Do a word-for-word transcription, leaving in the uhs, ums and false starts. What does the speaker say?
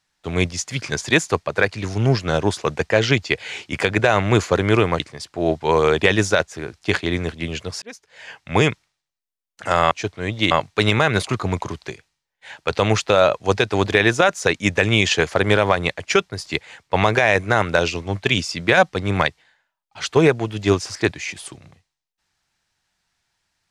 то мы действительно средства потратили в нужное русло. Докажите. И когда мы формируем деятельность по реализации тех или иных денежных средств, мы отчетную идею понимаем, насколько мы крутые. Потому что вот эта вот реализация и дальнейшее формирование отчетности помогает нам даже внутри себя понимать, а что я буду делать со следующей суммой.